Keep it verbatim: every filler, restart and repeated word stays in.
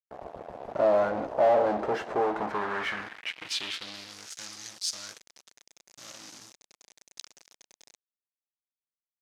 uh, an all-in push-pull configuration, which you can see from the other fan on the outside. Um,